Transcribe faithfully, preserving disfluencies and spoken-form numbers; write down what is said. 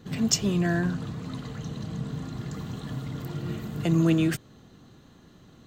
container. And when you